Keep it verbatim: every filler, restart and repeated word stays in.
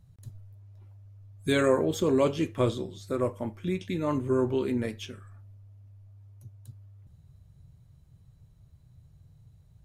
There are also logic puzzles that are completely non-verbal in nature.